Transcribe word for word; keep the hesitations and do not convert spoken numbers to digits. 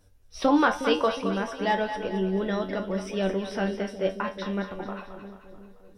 Son más secos y más claros que ninguna otra poesía rusa antes de Akhmatova.